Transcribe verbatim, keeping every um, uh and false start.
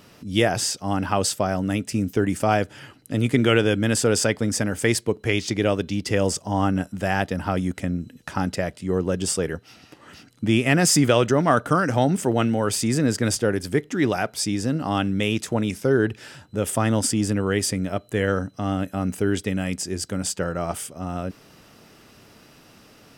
yes on House File nineteen thirty-five. And you can go to the Minnesota Cycling Center Facebook page to get all the details on that and how you can contact your legislator. The N S C Velodrome, our current home for one more season, is going to start its Victory Lap season on May twenty-third. The final season of racing up there uh, on Thursday nights is going to start off. Uh,